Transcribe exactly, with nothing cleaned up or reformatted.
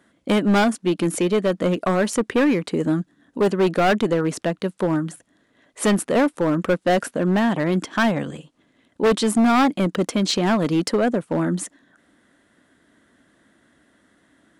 it must be conceded that they are superior to them with regard to their respective forms, since their form perfects their matter entirely, which is not in potentiality to other forms.